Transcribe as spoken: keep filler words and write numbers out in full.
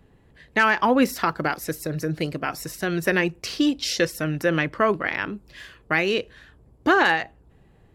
Now, I always talk about systems and think about systems, and I teach systems in my program, right? But